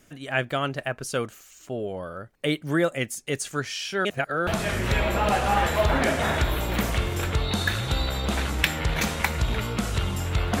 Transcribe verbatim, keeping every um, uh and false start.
I've gone to episode four. It real. It's it's for sure.